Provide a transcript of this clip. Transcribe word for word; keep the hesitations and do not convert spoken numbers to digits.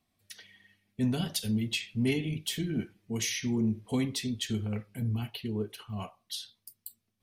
In that image, Mary too was shown pointing to her Immaculate Heart.